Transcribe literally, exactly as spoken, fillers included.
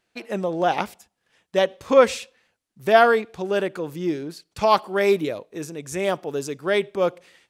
and the left that push very political views. Talk radio is an example. There's a great book